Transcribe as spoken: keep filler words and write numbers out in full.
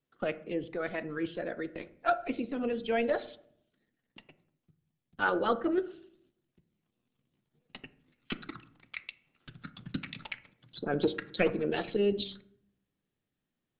click is go ahead and reset everything. Oh, I see someone has joined us. Uh, welcome. So I'm just typing a message.